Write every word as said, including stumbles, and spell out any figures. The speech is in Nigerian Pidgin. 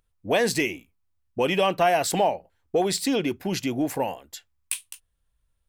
Wednesday, body don tire small, but we still dey push dey go front.